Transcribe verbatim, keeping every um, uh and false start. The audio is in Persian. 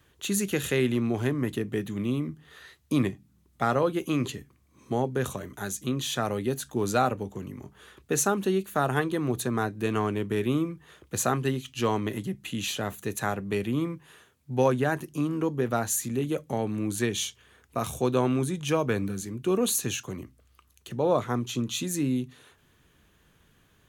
چیزی که خیلی مهمه که بدونیم اینه برای اینکه ما بخوایم از این شرایط گذر بکنیم و به سمت یک فرهنگ متمدنانه بریم، به سمت یک جامعه پیشرفته تر بریم، باید این رو به وسیله آموزش و خودآموزی جا بندازیم، درستش کنیم که بابا همچین چیزی